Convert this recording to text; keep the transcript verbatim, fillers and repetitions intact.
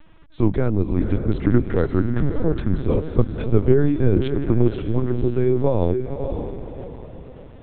So gallantly did Mister Nutcracker comport himself at the very edge of the most wonderful day of all.